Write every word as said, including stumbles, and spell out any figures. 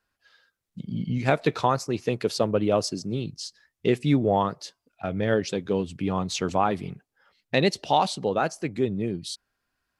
You have to constantly think of somebody else's needs if you want a marriage that goes beyond surviving. And it's possible. That's the good news.